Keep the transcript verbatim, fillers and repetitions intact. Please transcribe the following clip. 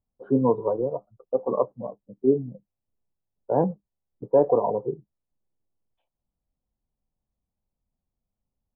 تخينة وصغيرة، انت بتاكل قطمة قطمتين، فاهم؟ بتاكل على طول.